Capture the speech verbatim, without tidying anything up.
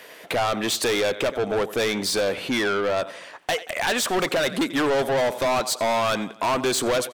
Com. Just a, a couple more things uh, here. Uh, I, I just want to kind of get your overall thoughts on on this West